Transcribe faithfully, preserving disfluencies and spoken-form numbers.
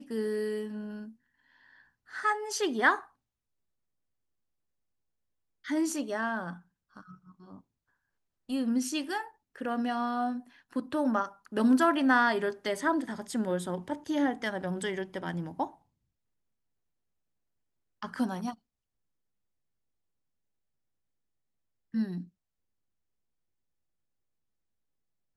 한식은 한식이야? 한식이야. 아, 이 음식은 그러면 보통 막 명절이나 이럴 때 사람들 다 같이 모여서 파티할 때나 명절 이럴 때 많이 먹어? 아, 그건 아니야? 응.